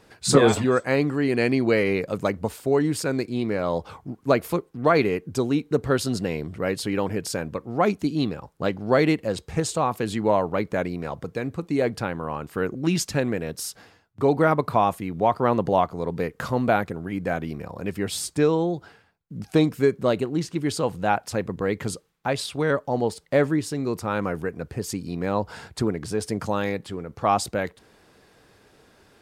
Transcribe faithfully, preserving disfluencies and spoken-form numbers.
So yeah. if you're angry in any way, like before you send the email, like write it, delete the person's name, right? So you don't hit send, but write the email. Like write it as pissed off as you are, write that email, but then put the egg timer on for at least ten minutes. Go grab a coffee, walk around the block a little bit, come back and read that email. And if you're still think that, like, at least give yourself that type of break, because I swear almost every single time I've written a pissy email to an existing client, to a prospect,